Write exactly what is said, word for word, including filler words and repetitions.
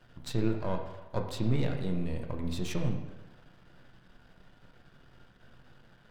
til at optimere en øh, organisation.